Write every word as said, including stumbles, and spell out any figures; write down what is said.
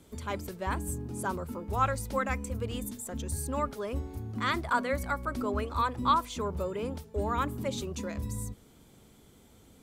types of vests. Some are for water sport activities such as snorkeling, and others are for going on offshore boating or on fishing trips.